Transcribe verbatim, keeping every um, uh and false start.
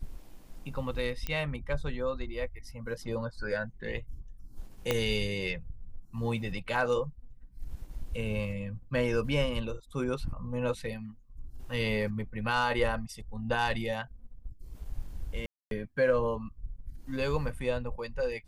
Y como te decía, en mi caso yo diría que siempre he sido un estudiante eh, muy dedicado. Eh, me ha ido bien en los estudios, al menos en eh, mi primaria, mi secundaria, eh, pero luego me fui dando cuenta de